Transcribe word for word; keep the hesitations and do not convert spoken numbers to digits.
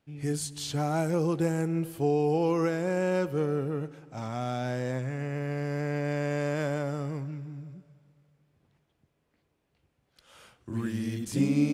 His child, and forever I am. Redeemed.